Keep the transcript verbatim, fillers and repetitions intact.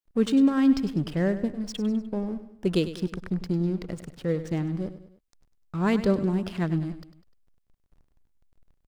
Would you mind taking care of it, Mister Wingfold? The gatekeeper continued as the curate examined it. I don't like having it.